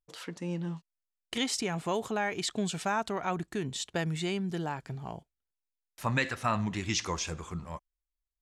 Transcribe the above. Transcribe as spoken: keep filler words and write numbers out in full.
verdienen. Christian Vogelaar is conservator oude kunst bij Museum de Lakenhal. Van meet af aan moet hij risico's hebben genomen.